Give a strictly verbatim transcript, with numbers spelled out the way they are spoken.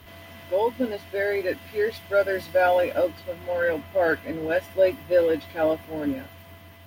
Goldman is buried at Pierce Brothers Valley Oaks Memorial Park in Westlake Village, California.